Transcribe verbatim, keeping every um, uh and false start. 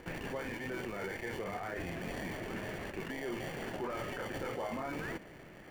kwa vile tunaelekezwa I E B C, tupige kura kabisa kwa amani.